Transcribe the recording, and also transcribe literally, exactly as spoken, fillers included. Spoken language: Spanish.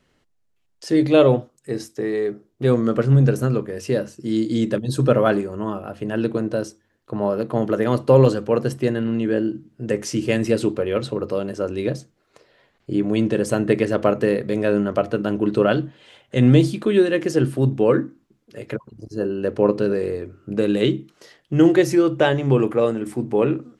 Sí, claro, este, digo, me parece muy interesante lo que decías y, y también súper válido, ¿no? A, a final de cuentas, como, como platicamos, todos los deportes tienen un nivel de exigencia superior, sobre todo en esas ligas, y muy interesante que esa parte venga de una parte tan cultural. En México yo diría que es el fútbol, eh, creo que es el deporte de, de ley. Nunca he sido tan involucrado en el fútbol.